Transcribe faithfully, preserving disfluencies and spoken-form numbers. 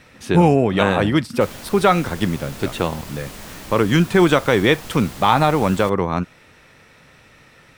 오, 야, 네. 이거 진짜 소장각입니다. 그렇죠. 네, 바로 윤태우 작가의 웹툰 만화를 원작으로 한